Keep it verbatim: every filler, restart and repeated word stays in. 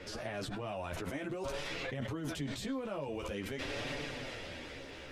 as well after Vanderbilt improved to two and oh with a victory.